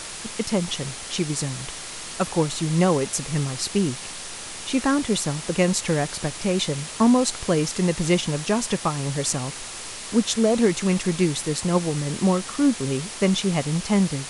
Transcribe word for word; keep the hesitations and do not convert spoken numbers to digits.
"Attention," she resumed. "Of course you know it's of him I speak." She found herself, against her expectation, almost placed in the position of justifying herself, which led her to introduce this nobleman more crudely than she had intended.